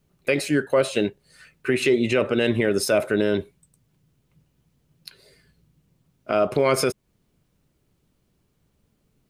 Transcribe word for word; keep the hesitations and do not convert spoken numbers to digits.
Thanks for your question. Appreciate you jumping in here this afternoon. Uh, Puan says,